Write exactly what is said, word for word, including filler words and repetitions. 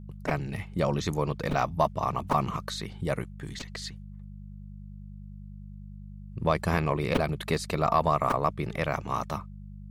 tänne ja olisi voinut elää vapaana vanhaksi ja ryppyiseksi. Vaikka hän oli elänyt keskellä avaraa Lapin erämaata,